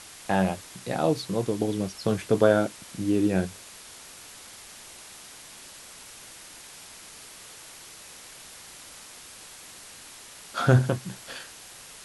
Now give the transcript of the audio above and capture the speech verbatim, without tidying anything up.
He. Ya olsun, o da bozmaz. Sonuçta bayağı yeri yani.